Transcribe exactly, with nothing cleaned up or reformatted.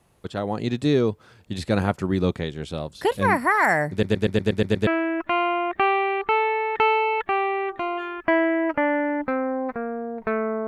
which I want you to do, you're just going to have to relocate yourselves. Good and for her. Th- th- th- th- th- th- th-